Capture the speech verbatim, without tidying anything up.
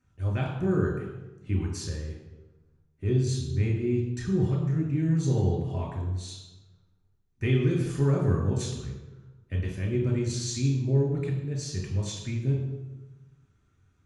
Now that bird, he would say, is maybe two hundred years old, Hawkins. They live forever mostly, and if anybody's seen more wickedness, it must be them.